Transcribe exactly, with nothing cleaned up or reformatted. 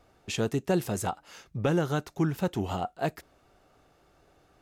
شاشة التلفزة بلغت كلفتها أكثر